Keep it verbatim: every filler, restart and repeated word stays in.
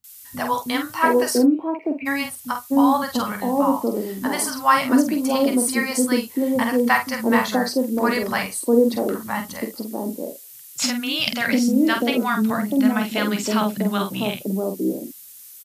that will impact the experience of all the children involved. And this is why it must be taken seriously and effective measures put in place to prevent it. To me, there is nothing more important than my family's health and well-being.